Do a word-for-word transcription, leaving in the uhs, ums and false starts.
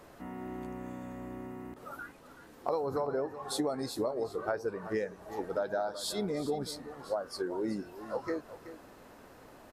Hello， 我是王刘，希望你喜欢我所拍摄的影片，祝福大家新年恭喜，万事如意。OK。